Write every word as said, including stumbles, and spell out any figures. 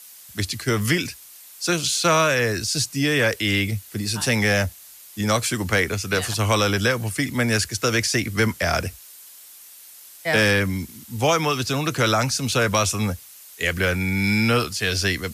hvis de kører vildt, så, så, øh, så stiger jeg ikke. Fordi så Nej. tænker jeg, de er nok psykopater, så derfor ja. så holder jeg lidt lav profil, men jeg skal stadigvæk se, hvem er det. Ja. Øhm, hvorimod, hvis der er nogen, der kører langsomt, så er jeg bare sådan, jeg bliver nødt til at se, hvem